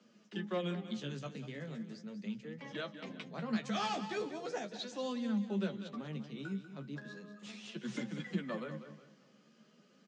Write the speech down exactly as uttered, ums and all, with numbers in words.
Keep running. You sure there's nothing here? Like, there's no danger? Yep. Why don't I try? Oh, dude, what was that? It's just a little, you know, full damage. Am I in a cave? How deep is it? You're nothing.